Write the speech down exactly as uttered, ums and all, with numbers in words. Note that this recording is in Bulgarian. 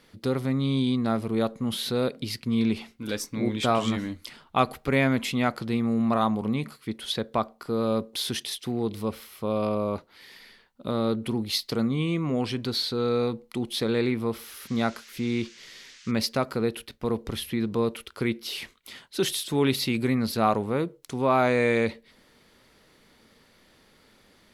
дървени и най-вероятно са изгнили. Лесно унищожими. Ако приемем, че някъде има мраморни, каквито все пак а, съществуват в а, а, други страни, може да са оцелели в някакви места, където те първо предстои да бъдат открити. Съществували са игри на зарове. Това е